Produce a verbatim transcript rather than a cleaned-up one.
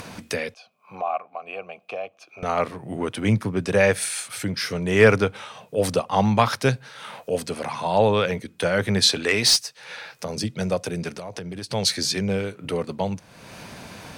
Maar wanneer men kijkt naar hoe het winkelbedrijf functioneerde, of de ambachten, of de verhalen en getuigenissen leest, dan ziet men dat er inderdaad in middenstandsgezinnen door de band